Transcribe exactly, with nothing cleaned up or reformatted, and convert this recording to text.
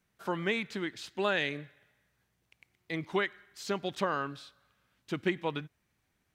for me to explain in quick, simple terms to people today.